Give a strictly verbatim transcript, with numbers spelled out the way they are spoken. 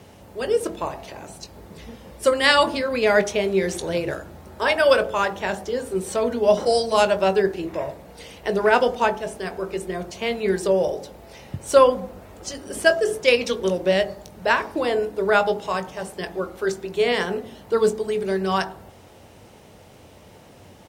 What is a podcast? So now here we are ten years later. I know what a podcast is, and so do a whole lot of other people. And the Rabble Podcast Network is now ten years old. So to set the stage a little bit, back when the Rabble Podcast Network first began, there was, believe it or not,